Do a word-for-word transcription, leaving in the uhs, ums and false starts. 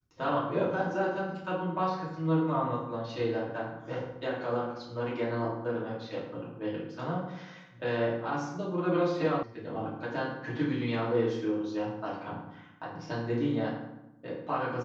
Tamam. Ya ben zaten kitabın baş kısımlarında anlatılan şeylerden ve diğer kalan kısımları genel hatlarını şey yaparım, veririm sana. Ee, aslında burada biraz şey anlatmak istedim. Hakikaten kötü bir dünyada yaşıyoruz ya Erkan. Hani sen dedin ya, e, para